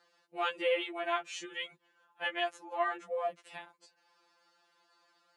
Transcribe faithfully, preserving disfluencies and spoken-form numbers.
One day when I'm shooting, I met a large white cat.